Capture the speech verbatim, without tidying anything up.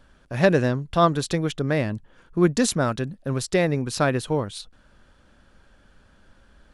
Ahead of them, Tom distinguished a man who had dismounted and was standing beside his horse.